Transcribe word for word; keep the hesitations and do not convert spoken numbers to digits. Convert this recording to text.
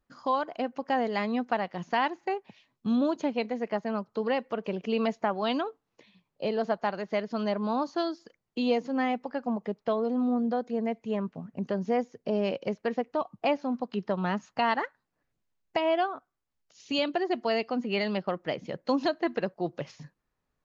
Mejor época del año para casarse. Mucha gente se casa en octubre porque el clima está bueno, eh, los atardeceres son hermosos y es una época como que todo el mundo tiene tiempo. Entonces, eh, es perfecto. Es un poquito más cara, pero siempre se puede conseguir el mejor precio. Tú no te preocupes.